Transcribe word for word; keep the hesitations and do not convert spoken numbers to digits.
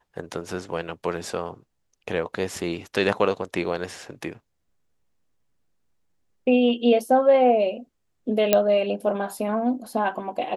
Entonces, bueno, por eso creo que sí, estoy de acuerdo contigo en ese sentido. Sí, y eso de, de lo de la información, o sea, como que